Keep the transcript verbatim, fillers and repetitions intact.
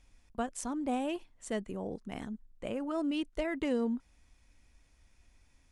"But some day," said the old man, "they will meet their doom."